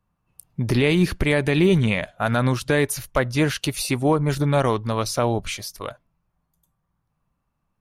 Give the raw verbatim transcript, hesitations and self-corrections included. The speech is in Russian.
Для их преодоления она нуждается в поддержке всего международного сообщества.